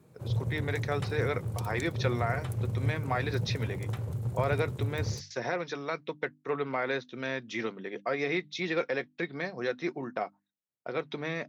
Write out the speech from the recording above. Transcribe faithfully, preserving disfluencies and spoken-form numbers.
Scooty मेरे ख्याल से अगर हाईवे पे चलना है तो तुम्हें माइलेज अच्छी मिलेगी, और अगर तुम्हें शहर में चलना है तो पेट्रोल में माइलेज तुम्हें जीरो मिलेगी। और यही चीज अगर इलेक्ट्रिक में हो जाती है उल्टा, अगर तुम्हें